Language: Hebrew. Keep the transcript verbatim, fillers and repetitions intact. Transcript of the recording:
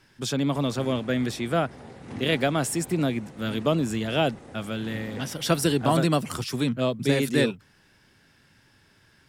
בשנים האחרונות עכשיו הוא ארבעים ושבע, תראה, גם האסיסטים והריבאונדים זה ירד, אבל... עכשיו זה ריבאונדים אבל חשובים, זה ההבדל.